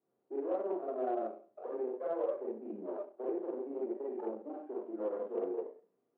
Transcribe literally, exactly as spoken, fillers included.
y lo vamos a, por el Estado argentino. Por eso que tiene que ser el concurso y lo resuelve.